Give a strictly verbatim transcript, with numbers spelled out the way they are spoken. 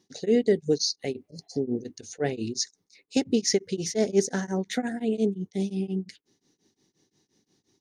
Included was a button with the phrase, "Hippy Sippy says I'll try anything."